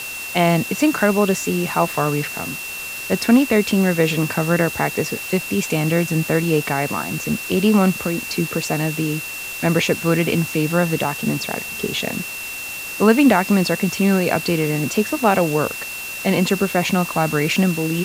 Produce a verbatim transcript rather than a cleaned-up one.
and it's incredible to see how far we've come. The twenty thirteen revision covered our practice with fifty standards and thirty-eight guidelines, and eighty-one point two percent of the membership voted in favor of the document's ratification. The living documents are continually updated, and it takes a lot of work and interprofessional collaboration and belief